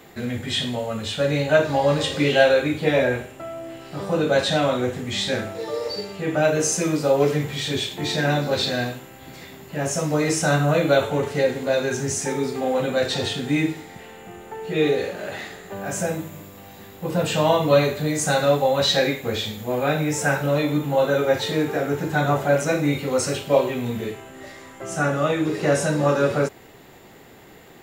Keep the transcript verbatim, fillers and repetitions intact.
می پیش مامانش، ولی اینقدر مامانش بیقراری کرد و خود بچه هم البته بیشتر که بعد از سه روز آوردیم پیشش پیش هم باشن که اصلا با یه صحنه‌هایی برخورد کردیم بعد از این سه روز مامان بچه‌ش رو دید که اصلا گفتم شما هم باید تو این صحنه‌ها با ما شریک باشین. واقعا یه صحنه‌هایی بود مادر و بچه، البته تنها فرزندیه که واسش باقی مونده، صحنه‌هایی بود که اصلا مادر و فرزند